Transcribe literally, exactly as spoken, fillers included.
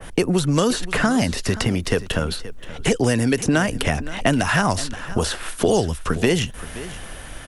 It was most kind to Timmy Tiptoes. It lent him its nightcap, and the house was full of provision.